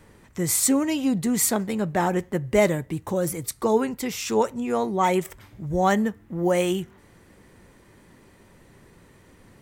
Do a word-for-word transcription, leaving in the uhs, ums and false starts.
The sooner you do something about it, the better, because it's going to shorten your life one way